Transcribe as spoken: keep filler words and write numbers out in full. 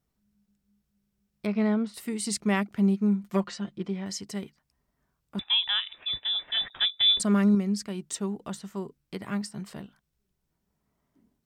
Jeg kan nærmest fysisk mærke panikken vokser i det her citat. Og så mange mennesker i et tog, og så få et angstanfald.